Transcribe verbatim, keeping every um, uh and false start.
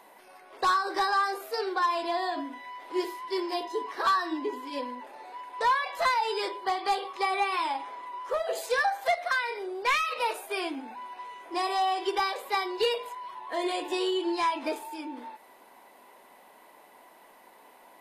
Dalgalansın bayrağım, üstündeki kan bizim. Dört aylık bebeklere kurşun sıkan neredesin? Nereye gidersen git, öleceğin yerdesin.